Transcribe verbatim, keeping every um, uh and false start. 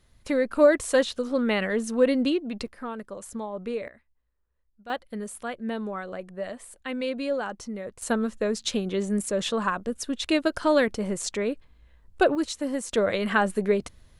To record such little manners would indeed be to chronicle small beer. But in a slight memoir like this, I may be allowed to note some of those changes in social habits which give a color to history, but which the historian has the great